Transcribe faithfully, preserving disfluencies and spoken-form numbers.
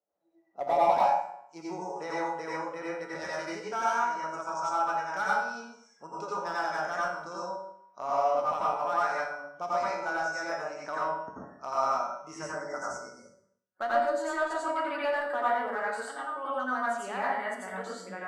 Bapak, Ibu D P R D kita yang bersama-sama dengan kami untuk menyarankan untuk uh, bapak-bapak yang bapak ibu lansia dari kaum uh, disabilitas ini. Bantuan sosial tersebut diberikan kepada dua ratus enam puluh enam lansia dan sembilan ratus sembilan